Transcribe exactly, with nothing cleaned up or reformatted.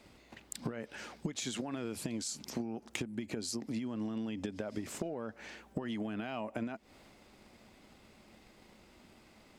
Right, which is one of the things, because you and Lindley did that before, where you went out, and that